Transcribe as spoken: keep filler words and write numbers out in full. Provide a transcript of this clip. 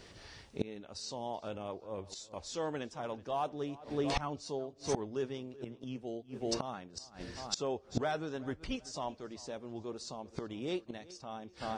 in a, song, in a, a, a sermon entitled Godly Counsel for Living in Evil, Evil Times. So rather than repeat Psalm thirty-seven, we'll go to Psalm thirty-eight next time.